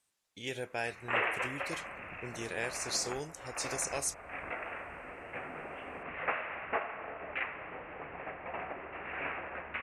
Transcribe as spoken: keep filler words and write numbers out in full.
Ihre beiden Brüder und ihr erster Sohn hatte das Asperger-Syndrom.